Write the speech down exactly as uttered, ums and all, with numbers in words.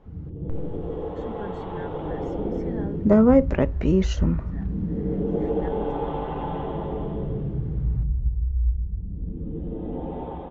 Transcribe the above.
Давай пропишем.